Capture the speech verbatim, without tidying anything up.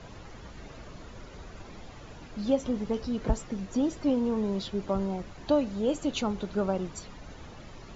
Если ты такие простые действия не умеешь выполнять, то есть о чем тут говорить.